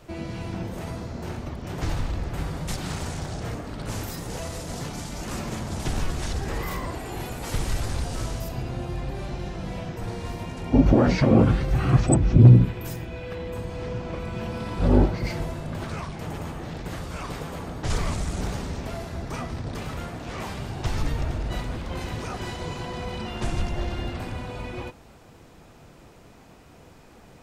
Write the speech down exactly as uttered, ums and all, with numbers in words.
Wahrscheinlich von wo?